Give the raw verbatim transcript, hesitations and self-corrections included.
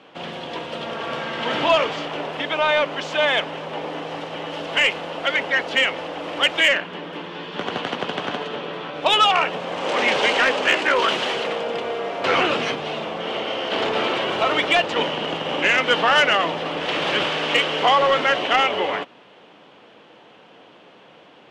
We're close. Keep an eye out for Sam. Hey, I think that's him. Right there. Hold on! What do you think I've been doing? How do we get to him? Damned if I know. Just keep following that convoy.